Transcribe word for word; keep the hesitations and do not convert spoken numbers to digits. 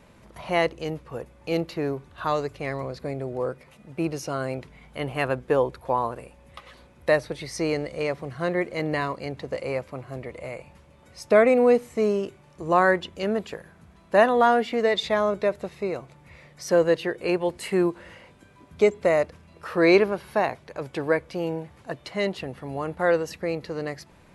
had input into how the camera was going to work, be designed, and have a build quality. That's what you see in the A F one hundred and now into the A F one hundred A. Starting with the large imager, that allows you that shallow depth of field so that you're able to get that creative effect of directing attention from one part of the screen to the next